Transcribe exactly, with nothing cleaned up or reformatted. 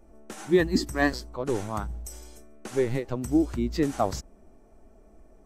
vê en Express có đồ họa về hệ thống vũ khí trên tàu.